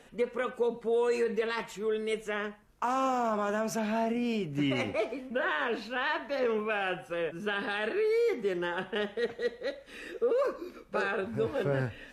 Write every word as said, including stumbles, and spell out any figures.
de Procopoiu de la Ciulnița. Ah, Madame Zaharidi. Da, așa te învață, Zaharidina. uh, Pardon.